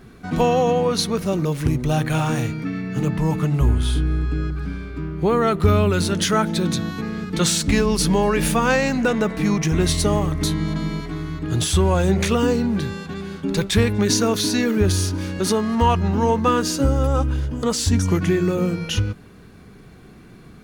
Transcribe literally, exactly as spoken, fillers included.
Pose with a lovely black eye and a broken nose, where a girl is attracted to skills more refined than the pugilist's art. And so I inclined to take myself serious as a modern romancer, and I secretly learned